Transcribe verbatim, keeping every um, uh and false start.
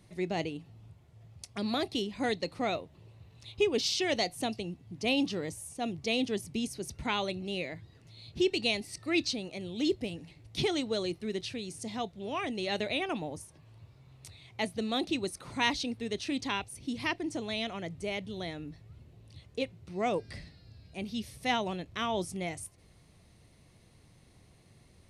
everybody. A monkey heard the crow. He was sure that something dangerous, some dangerous beast was prowling near. He began screeching and leaping, killy-willy through the trees to help warn the other animals. As the monkey was crashing through the treetops, he happened to land on a dead limb. It broke, and he fell on an owl's nest.